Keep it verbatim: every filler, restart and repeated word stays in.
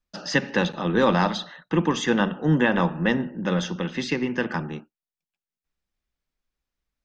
Les septes alveolars proporcionen un gran augment de la superfície d'intercanvi.